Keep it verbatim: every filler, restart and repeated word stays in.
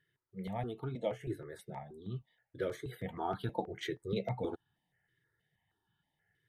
Měla několik dalších zaměstnání v dalších firmách jako účetní a koordinátorka.